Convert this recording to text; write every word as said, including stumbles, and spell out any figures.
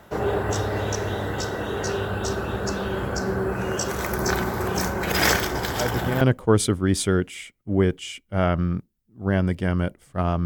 I began a course of research which um, ran the gamut from